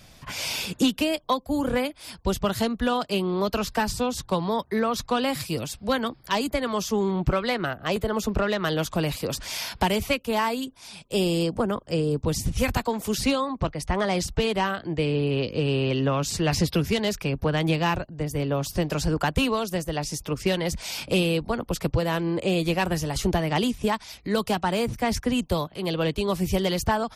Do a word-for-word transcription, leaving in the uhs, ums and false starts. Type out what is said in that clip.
¿Y qué ocurre, pues por ejemplo, en otros casos como los colegios? Bueno, ahí tenemos un problema, ahí tenemos un problema en los colegios. Parece que hay, eh, bueno, eh, pues cierta confusión porque están a la espera de eh, los, las instrucciones que puedan llegar desde los centros educativos, desde las instrucciones, eh, bueno, pues que puedan eh, llegar desde la Xunta de Galicia, lo que aparezca escrito en el Boletín Oficial del Estado,